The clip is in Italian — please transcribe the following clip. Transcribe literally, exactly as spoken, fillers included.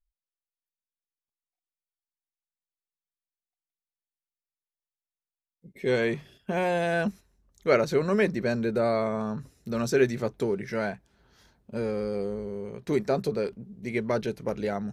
Ok. Eh, guarda, secondo me dipende da, da una serie di fattori, cioè eh, tu intanto da- di che budget parliamo?